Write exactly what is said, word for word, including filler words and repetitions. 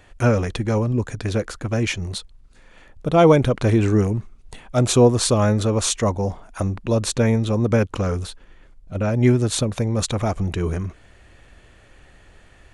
early to go and look at his excavations. But I went up to his room and saw the signs of a struggle and bloodstains on the bedclothes, and I knew that something must have happened to him.